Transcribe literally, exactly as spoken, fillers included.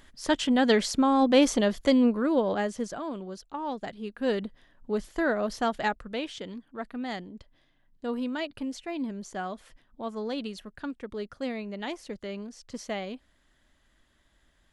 Such another small basin of thin gruel as his own was all that he could, with thorough self-approbation, recommend, though he might constrain himself, while the ladies were comfortably clearing the nicer things, to say,